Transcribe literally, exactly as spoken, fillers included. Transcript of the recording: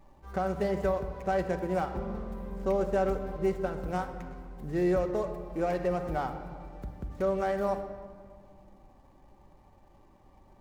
感染症対策にはソーシャルディスタンスが重要と言われていますが、障害の